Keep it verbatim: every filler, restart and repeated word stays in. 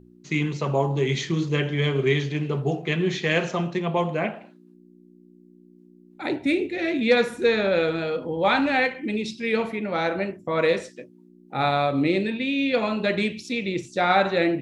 seems about the issues that you have raised in the book. Can you share something about that? I think, uh, yes, uh, one at Ministry of Environment Forest, uh, mainly on the deep sea discharge and